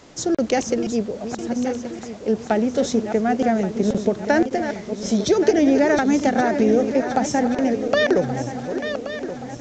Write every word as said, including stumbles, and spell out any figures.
Eso es lo que hace el equipo, pasarme el palito sistemáticamente. Lo importante, si yo quiero llegar a la meta rápido, es pasar bien el palo.